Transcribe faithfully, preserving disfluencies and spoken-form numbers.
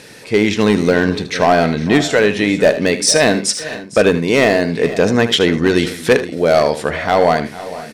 occasionally learn to try on a new strategy that makes sense, but in the end, it doesn't actually really fit well for how I'm